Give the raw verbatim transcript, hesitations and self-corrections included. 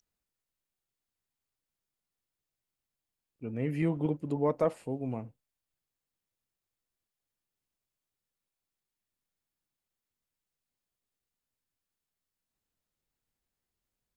Eu nem vi o grupo do Botafogo, mano.